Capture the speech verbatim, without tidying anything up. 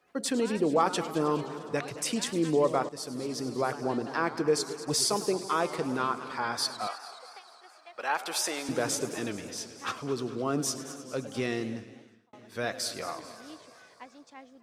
Opportunity to watch a film that could teach me more about this amazing black woman activist was something I could not pass up. But after seeing Best of Enemies, I was once again vexed, y'all.